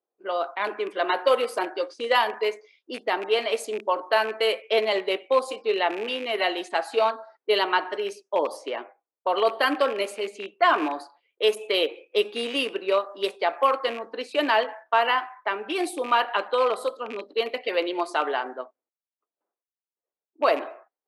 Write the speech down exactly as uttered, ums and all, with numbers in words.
antiinflamatorios, antioxidantes, y también es importante en el depósito y la mineralización de la matriz ósea. Por lo tanto, necesitamos este equilibrio y este aporte nutricional para también sumar a todos los otros nutrientes que venimos hablando. Bueno,